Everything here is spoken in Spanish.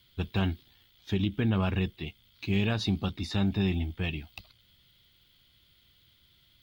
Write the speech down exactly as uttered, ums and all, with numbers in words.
Gaitán, Felipe Navarrete, que era simpatizante del Imperio.